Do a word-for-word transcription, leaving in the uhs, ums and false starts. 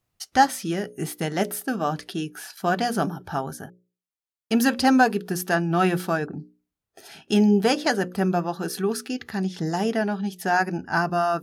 Das hier ist der letzte Wortkeks vor der Sommerpause. Im September gibt es dann neue Folgen. In welcher Septemberwoche es losgeht, kann ich leider noch nicht sagen, aber